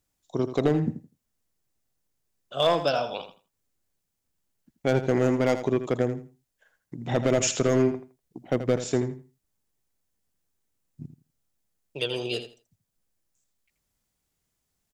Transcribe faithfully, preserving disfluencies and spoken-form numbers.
كرة قدم. اه بلعبهم. أنا كمان بلعب كرة قدم. بحب ألعب شطرنج. بحب أرسم. جميل جدا.